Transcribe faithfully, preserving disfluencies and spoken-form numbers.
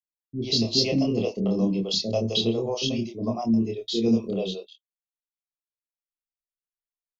Llicenciat en Dret per la Universitat de Saragossa i diplomat en Direcció d'Empreses.